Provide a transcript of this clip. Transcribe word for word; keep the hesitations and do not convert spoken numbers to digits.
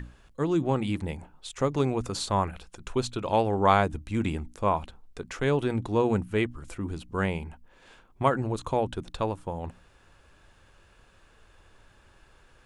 Early one evening, struggling with a sonnet that twisted all awry the beauty and thought that trailed in glow and vapor through his brain, Martin was called to the telephone.